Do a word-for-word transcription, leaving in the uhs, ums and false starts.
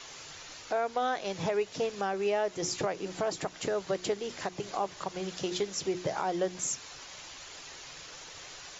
Irma and Hurricane Maria destroyed infrastructure, virtually cutting off communications with the islands.